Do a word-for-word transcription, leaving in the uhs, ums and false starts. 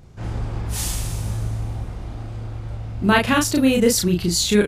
My castaway this week is Stuart